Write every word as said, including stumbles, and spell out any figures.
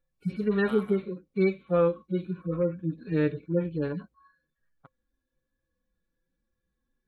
किसी ने मेरे को केक केक केक की फ्लेवर रिकमेंड किया था,